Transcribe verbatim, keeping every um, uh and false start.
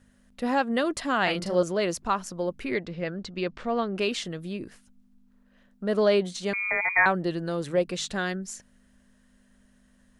To have no tie until as late as possible appeared to him to be a prolongation of youth. Middle-aged young rounded in those rakish times.